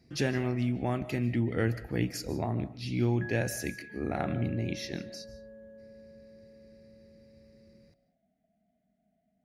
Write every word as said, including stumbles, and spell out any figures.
Generally, one can do earthquakes along geodesic laminations.